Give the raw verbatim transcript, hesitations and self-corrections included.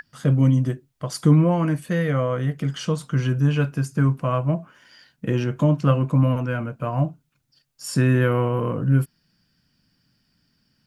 Très bonne idée. Parce que moi, en effet, euh, il y a quelque chose que j'ai déjà testé auparavant et je compte la recommander à mes parents. C'est euh, le